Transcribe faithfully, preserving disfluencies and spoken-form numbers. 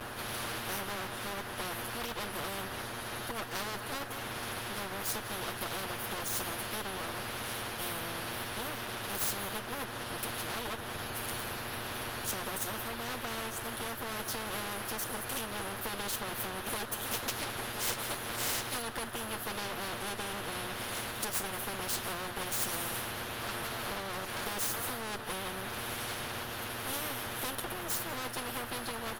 will help the put it in the end for our part, the recipe at the end of this uh, video. And yeah, it's really good. You can try it. So that's all for now, guys. Thank you for watching, and just continue and finish my food. I will continue for now uh, eating, and just gonna finish all this uh, all this food. And yeah, thank you guys for watching. I hope you enjoyed watching.